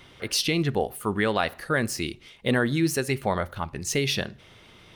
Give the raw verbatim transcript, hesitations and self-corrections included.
exchangeable for real-life currency, and are used as a form of compensation.